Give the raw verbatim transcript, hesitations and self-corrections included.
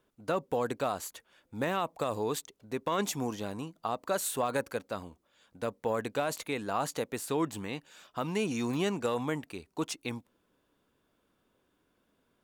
The podcast. मैं आपका host Deepansh Moorjani आपका स्वागत करता हूं। द पॉडकास्ट के लास्ट एपिसोड्स में हमने यूनियन गवर्नमेंट के कुछ